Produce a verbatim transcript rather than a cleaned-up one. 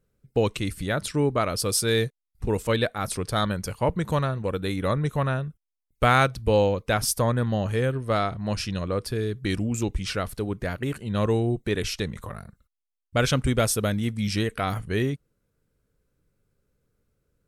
با کیفیت رو بر اساس پروفایل عطر و طعم انتخاب میکنن، وارد ایران میکنن، بعد با دستان ماهر و ماشینالات بروز و پیشرفته و دقیق اینا رو برشته میکنن. برش هم توی بسته‌بندی ویژه قهوه